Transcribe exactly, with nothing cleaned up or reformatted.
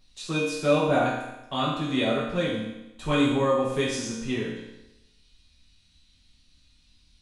Slits fell back onto the outer plating. Twenty horrible faces appeared.